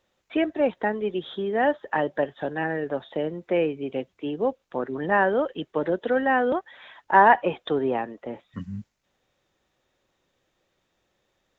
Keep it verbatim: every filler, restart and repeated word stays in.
Siempre están dirigidas al personal docente y directivo, por un lado, y por otro lado, a estudiantes. Uh-huh.